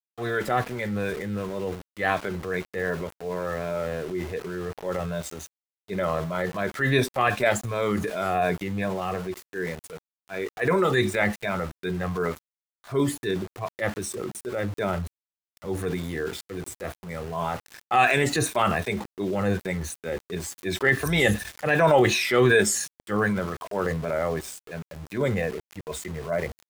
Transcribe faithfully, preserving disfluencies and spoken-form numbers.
we were talking in the in the little gap and break there before uh, we hit re-record on this. Is you know my my previous podcast mode uh, gave me a lot of experience. I I don't know the exact count of the number of hosted episodes that I've done over the years, but it's definitely a lot, uh, and it's just fun. I think one of the things that is is great for me, and, and I don't always show this during the recording, but I always am, am doing it if people see me writing.